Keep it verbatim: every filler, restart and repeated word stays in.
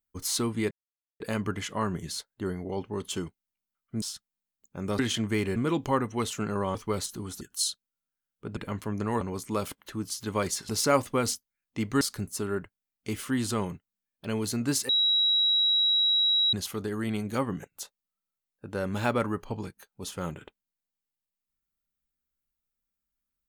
both Soviet and British armies during World War Two, and the British invaded the middle part of western Iran. Northwest it was the Soviets, but the and from the north was left to its devices. The southwest, the British considered a free zone, and it was in this area for the Iranian government that the Mahabad Republic was founded.